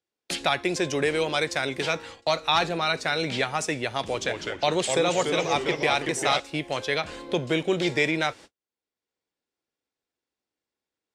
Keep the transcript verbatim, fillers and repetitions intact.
Starting से जुड़े हुए हो हमारे चैनल के साथ, और आज हमारा चैनल यहां से यहां पहुंचा है और वो सिर्फ और सिर्फ आपके प्यार के साथ ही पहुंचेगा। तो बिल्कुल भी देरी ना